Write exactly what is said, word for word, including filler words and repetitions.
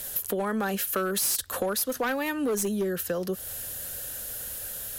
For my first course with Y WAM was a year filled with